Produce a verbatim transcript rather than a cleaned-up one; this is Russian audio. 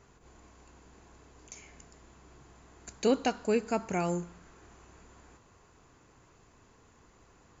кто такой капрал